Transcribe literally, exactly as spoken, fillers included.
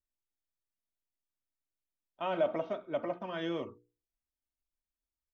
Ah, la plaza, la Plaza Mayor.